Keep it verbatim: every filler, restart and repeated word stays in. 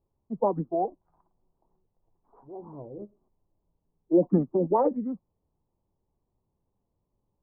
FIFA before? Wow. Okay, so why did you